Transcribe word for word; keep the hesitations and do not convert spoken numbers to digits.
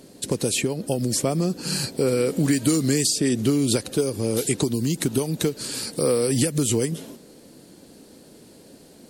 Exploitation, hommes ou femmes, euh, ou les deux, mais c'est deux acteurs euh, économiques, donc euh, il y a besoin